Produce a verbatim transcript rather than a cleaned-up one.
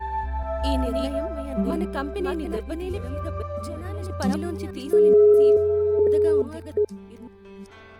ఈ నిర్ణయం మన కంపెనీని దెబ్బతీలి జనాలని పనిలోంచి తీసుకెళ్ళి ఉంది కదా.